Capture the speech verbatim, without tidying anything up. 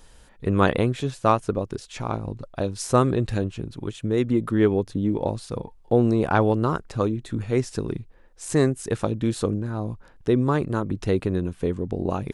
In my anxious thoughts about this child, I have some intentions which may be agreeable to you also, only I will not tell you too hastily, since, if I do so now, they might not be taken in a favorable light.